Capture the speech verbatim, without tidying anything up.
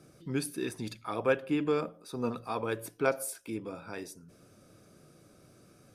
Müsste es nicht Arbeitgeber, sondern Arbeitsplatzgeber heißen?